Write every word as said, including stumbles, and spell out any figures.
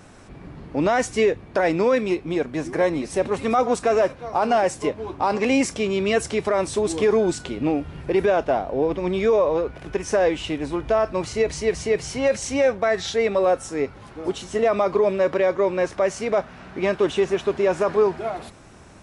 У Насти тройной мир без границ. Я просто не могу сказать о Насте. Английский, немецкий, французский, русский. Ну, ребята, вот у нее потрясающий результат. Ну, все, все, все, все, все большие молодцы. Учителям огромное-преогромное спасибо. Евгений Анатольевич, если что-то я забыл...